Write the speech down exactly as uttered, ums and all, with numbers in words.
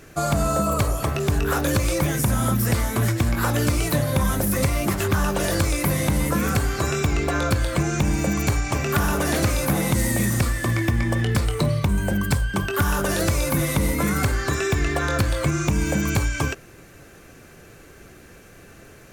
I believe in something. I believe in one thing. I believe in you. I believe in you. I believe in you.